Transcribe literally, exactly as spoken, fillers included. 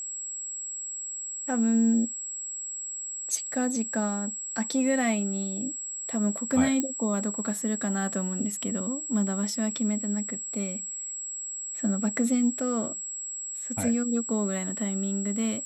多分、近々、秋ぐらいに、多分国はい。内旅行はどこかするかなと思うんですけど、まだ場所は決めてなくて、その漠然と卒はい。業旅行ぐらいのタイミングで、